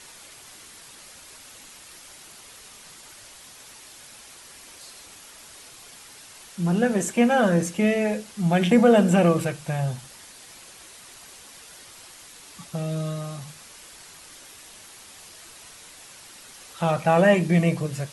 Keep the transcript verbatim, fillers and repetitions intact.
मतलब इसके ना इसके मल्टीपल आंसर हो सकते हैं। हाँ। हाँ, ताला एक भी नहीं खोल सकता।